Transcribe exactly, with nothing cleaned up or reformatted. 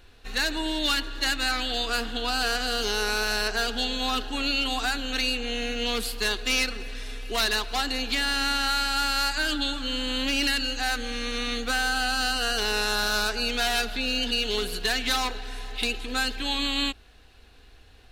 كذبوا واتبعوا أهواءهم وكل أمر مستقر ولقد جاءهم من الأنباء ما فيه مزدجر حكمة